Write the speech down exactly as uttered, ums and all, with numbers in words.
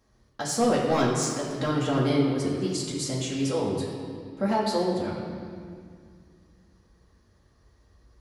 I saw at once that the Donjon Inn was at least two centuries old, perhaps older.